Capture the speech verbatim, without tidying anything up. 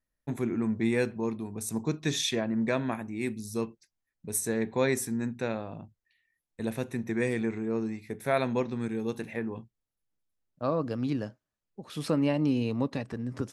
في الأولمبياد برضو، بس ما كنتش يعني مجمع دي ايه بالظبط. بس كويس ان انت لفتت انتباهي للرياضة دي، كانت فعلا برضو من الرياضات الحلوة. اه جميلة، وخصوصا يعني متعة ان انت